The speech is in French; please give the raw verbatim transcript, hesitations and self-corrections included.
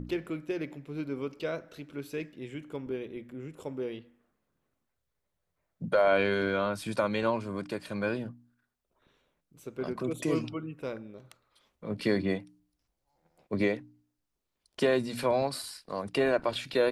Quel cocktail est composé de vodka, triple sec et jus de cranberry, et jus de cranberry? Bah, euh, hein, c'est juste un mélange de vodka cranberry, hein. Ça s'appelle Un le cocktail. Cosmopolitan. Ok, ok. Ok. Quelle est la différence? Non, quelle est la particularité